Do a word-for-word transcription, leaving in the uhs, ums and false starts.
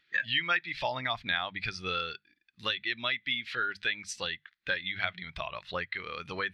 Yeah. You might be falling off now because the like it might be for things like that you haven't even thought of, like uh, the way